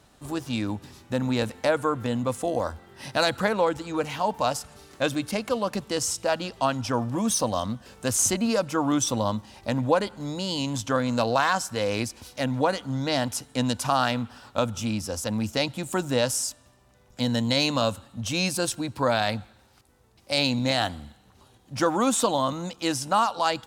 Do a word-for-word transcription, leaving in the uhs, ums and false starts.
with you than we have ever been before. And I pray, Lord, that you would help us as we take a look at this study on Jerusalem, the city of Jerusalem, and what it means during the last days and what it meant in the time of Jesus. And we thank you for this. In the name of Jesus we pray, amen. Jerusalem is not like